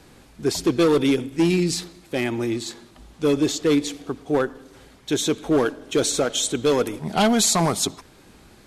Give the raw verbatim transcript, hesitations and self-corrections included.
the stability of these families, though the states purport to support just such stability. I was somewhat surprised.